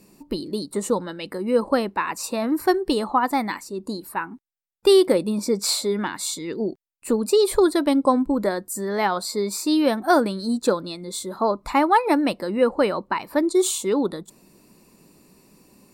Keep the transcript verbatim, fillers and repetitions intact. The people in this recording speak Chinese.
比例，就是我们每个月会把钱分别花在哪些地方。第一个一定是吃嘛，食物。主计处这边公布的资料是西元二零一九年的时候，台湾人每个月会有 百分之十五 的